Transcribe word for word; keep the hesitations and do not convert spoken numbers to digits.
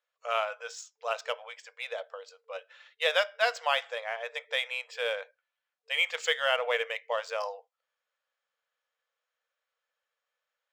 uh, this last couple of weeks to be that person. But yeah, that that's my thing. I, I think they need to they need to figure out a way to make Barzal